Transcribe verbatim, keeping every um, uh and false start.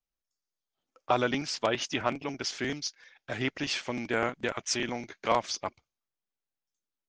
Allerdings weicht die Handlung des Films erheblich von der der Erzählung Grafs ab.